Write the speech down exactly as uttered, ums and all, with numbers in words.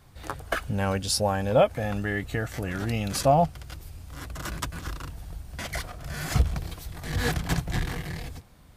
Now we just line it up and very carefully reinstall.